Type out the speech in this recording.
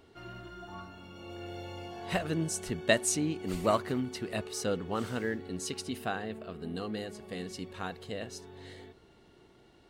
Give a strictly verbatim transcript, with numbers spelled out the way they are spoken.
Heavens to Betsy, and welcome to episode one hundred sixty-five of the Nomads of Fantasy podcast.